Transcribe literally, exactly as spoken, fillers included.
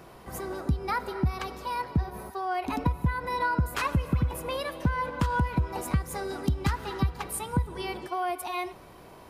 Absolutely nothing that I can't afford, and I found that almost everything is made of cardboard, and there's absolutely nothing I can't sing with weird chords, and